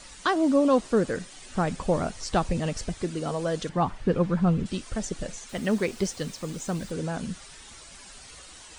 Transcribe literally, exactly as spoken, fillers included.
"I will go no further," cried Cora, stopping unexpectedly on a ledge of rock that overhung a deep precipice, at no great distance from the summit of the mountain.